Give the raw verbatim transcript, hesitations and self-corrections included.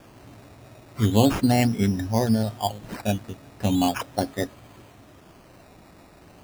He was named in honor of Francis Thomas Becket.